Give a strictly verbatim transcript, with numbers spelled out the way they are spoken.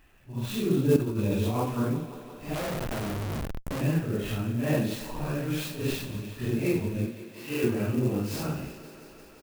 Well, she was little as offering and Gershon managed quite a suspicion to enable them to get around to one side.